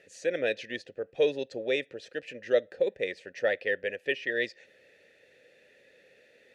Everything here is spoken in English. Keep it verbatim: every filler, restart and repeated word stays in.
Sinema introduced a proposal to waive prescription drug copays for TRICARE beneficiaries